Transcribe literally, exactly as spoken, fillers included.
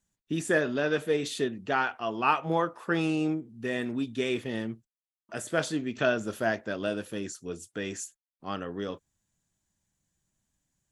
He said Leatherface should got a lot more cream than we gave him, especially because the fact that Leatherface was based on a real